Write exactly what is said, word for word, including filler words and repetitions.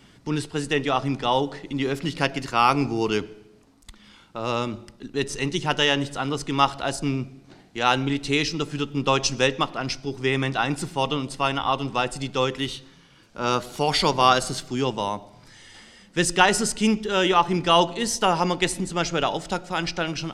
Bundespräsident Joachim Gauck in die Öffentlichkeit getragen wurde. Ähm, letztendlich hat er ja nichts anderes gemacht, als einen, ja, einen militärisch unterfütterten deutschen Weltmachtanspruch vehement einzufordern, und zwar in einer Art und Weise, die deutlich äh, forscher war, als es früher war. Wes Geistes Kind äh, Joachim Gauck ist, da haben wir gestern zum Beispiel bei der Auftaktveranstaltung schon